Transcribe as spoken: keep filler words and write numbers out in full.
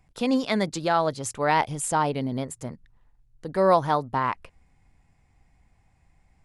Kenny and the geologist were at his side in an instant. The girl held back.